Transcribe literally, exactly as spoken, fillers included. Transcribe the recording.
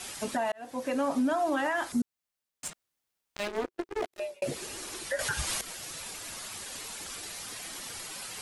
para ela, porque não, não é... é